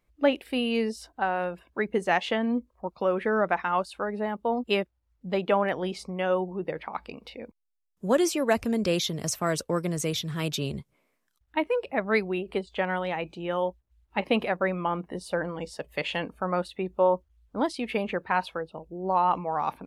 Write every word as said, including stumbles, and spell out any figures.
late fees, of repossession, foreclosure of a house, for example, if they don't at least know who they're talking to. What is your recommendation as far as organization hygiene? I think every week is generally ideal. I think every month is certainly sufficient for most people, unless you change your passwords a lot more often